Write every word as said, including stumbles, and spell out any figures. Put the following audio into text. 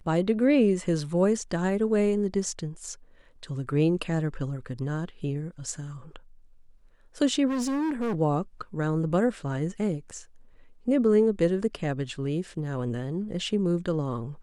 By degrees his voice died away in the distance, till the green caterpillar could not hear a sound. So she resumed her walk round the butterfly's eggs, nibbling a bit of the cabbage leaf now and then as she moved along.